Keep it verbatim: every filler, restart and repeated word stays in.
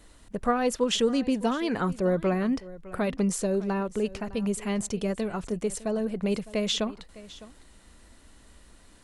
"The prize will surely be thine, Arthur O'Bland," cried Monceux loudly, clapping his hands together after this fellow had made a fair shot.